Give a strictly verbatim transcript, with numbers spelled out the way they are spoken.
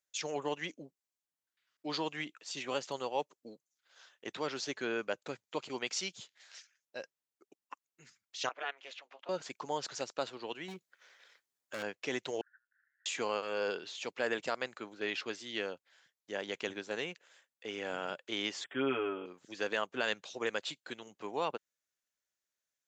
Aujourd'hui où? Aujourd'hui, si je reste en Europe, où? Et toi, je sais que, bah, toi toi qui es au Mexique, heu, j'ai un peu la même question pour toi, c'est comment est-ce que ça se passe aujourd'hui? Heu, quel est ton re sur, heu, sur Playa del Carmen que vous avez choisi, heu, il y a il y a quelques années? Et heu, et est-ce que, heu, vous avez un peu la même problématique que nous on peut voir?